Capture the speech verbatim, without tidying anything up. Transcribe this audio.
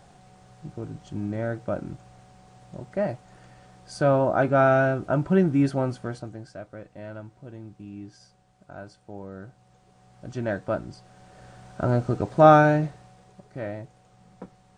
Go to generic button. Okay. So I got, I'm putting these ones for something separate, and I'm putting these as for uh, generic buttons. I'm going to click apply. Okay.